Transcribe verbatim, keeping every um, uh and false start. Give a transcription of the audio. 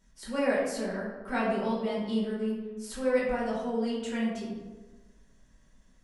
"Swear it, sir," cried the old man eagerly. "Swear it by the Holy Trinity."